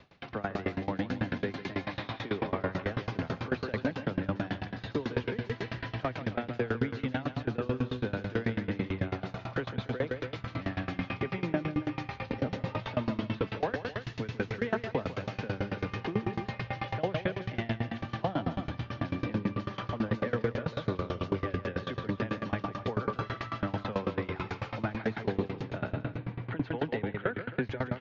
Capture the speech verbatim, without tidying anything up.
Friday morning, and a big thanks to our guests in our first segment from the Omak School District, talking about their reaching out to those uh, during the uh, Christmas break and giving them you know, some support with the three F Club. That's uh, the food, fellowship, and fun. And in, on the air with us, uh, we had uh, Superintendent Michael Porter and also the Omak High School uh, Principal David Kirk, whose daughter